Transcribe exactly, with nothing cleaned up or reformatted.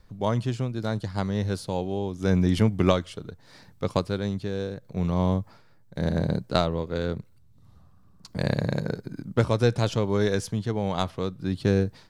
بانکشون دیدن که همه حساب و زندگیشون بلاک شده به خاطر اینکه اونا در واقع به خاطر تشابه اسمی که با اون افرادی که